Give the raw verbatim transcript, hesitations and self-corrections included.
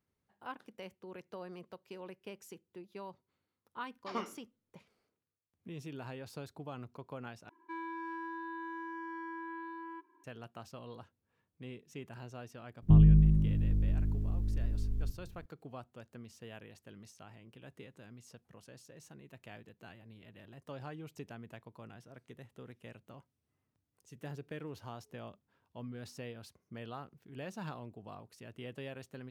Arkkitehtuuritoimintokin oli keksitty jo aikoja sitten. Niin sillähän, jos olisi kuvannut kokonaisellä tasolla, niin siitähän saisi jo aika paljon niitä G D P R-kuvauksia, jos, jos olisi vaikka kuvattu, että missä järjestelmissä on henkilötietoja, missä prosesseissa niitä käytetään ja niin edelleen. Toihan on just sitä, mitä kokonaisarkkitehtuuri kertoo. Sittenhän se perushaaste on, on myös se, jos meillä on, yleensähän on kuvauksia. Tietojärjestelmissä